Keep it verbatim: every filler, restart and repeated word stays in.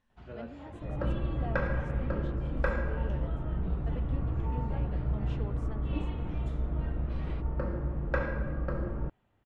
And he has successfully leveraged distinguished musical units, a beginning to remain on short sentences.